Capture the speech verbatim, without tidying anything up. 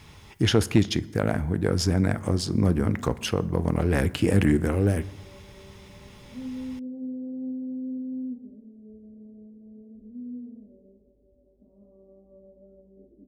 És az kétségtelen, hogy a zene az nagyon kapcsolatban van a lelki erővel, a lelki.